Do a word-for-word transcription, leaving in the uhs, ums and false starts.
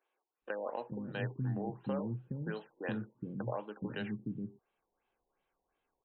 They are often made from wolf fur, sealskin, and other traditional.